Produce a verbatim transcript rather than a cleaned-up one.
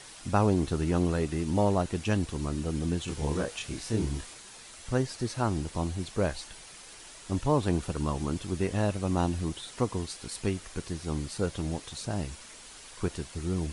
bowing to the young lady more like a gentleman than the miserable wretch he seemed, placed his hand upon his breast, and pausing for a moment with the air of a man who struggles to speak but is uncertain what to say, quitted the room.